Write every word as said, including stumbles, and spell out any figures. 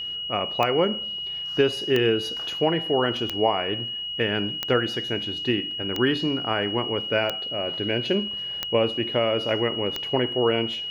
uh, plywood. This is twenty-four inches wide and thirty-six inches deep. And the reason I went with that uh, dimension was because I went with twenty-four inch